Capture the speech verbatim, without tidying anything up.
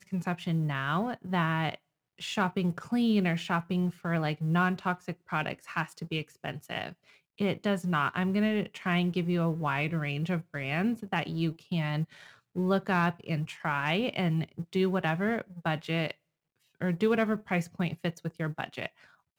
misconception now that shopping clean or shopping for like non-toxic products has to be expensive. It does not. I'm going to try and give you a wide range of brands that you can look up and try and do whatever budget or do whatever price point fits with your budget.